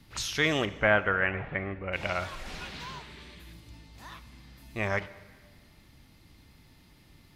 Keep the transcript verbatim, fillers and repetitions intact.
extremely bad or anything, but uh, yeah.